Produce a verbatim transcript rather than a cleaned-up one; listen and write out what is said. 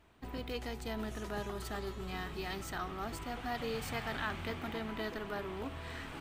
Video Gamel terbaru selanjutnya, ya insya Allah setiap hari saya akan update model-model terbaru